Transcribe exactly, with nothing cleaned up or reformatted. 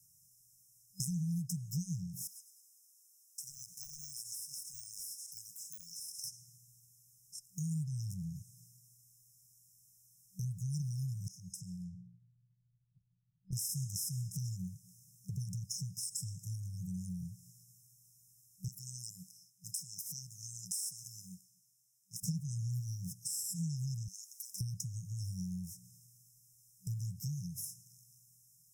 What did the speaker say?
Is they need to give. Indiana. But God alone is control. They said the same thing about their trips to Indiana. But going into a third-world setting, the people around them have so little compared to what we have, and they give.